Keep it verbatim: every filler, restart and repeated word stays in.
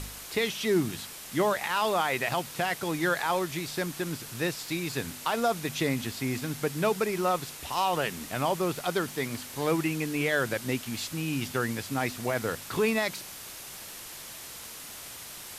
Tissues, your ally to help tackle your allergy symptoms this season. I love the change of seasons, but nobody loves pollen and all those other things floating in the air that make you sneeze during this nice weather. Kleenex